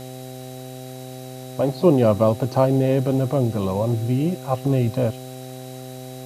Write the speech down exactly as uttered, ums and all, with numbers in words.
Mae'n swnio fel petai neb yn y bungalow ond fi a'r neidr.